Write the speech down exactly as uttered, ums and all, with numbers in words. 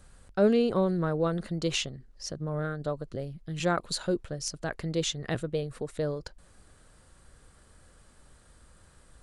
"Only on my one condition," said Morin doggedly, and Jacques was hopeless of that condition ever being fulfilled.